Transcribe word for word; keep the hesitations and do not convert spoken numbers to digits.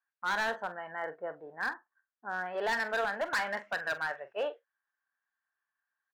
ஆறாவது சொந்தம் என்ன இருக்கு அப்படின்னா எல்லா நம்பரும் வந்து மைனஸ் பண்ற மாதிரி இருக்கு.